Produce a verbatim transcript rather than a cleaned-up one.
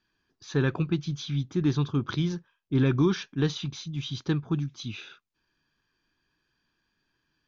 C'est la compétitivité des entreprises, et la gauche l'asphyxie du système productif.